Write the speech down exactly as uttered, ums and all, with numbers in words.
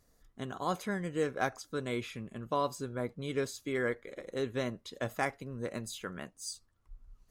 An alternative explanation involves a magnetospheric event affecting the instruments.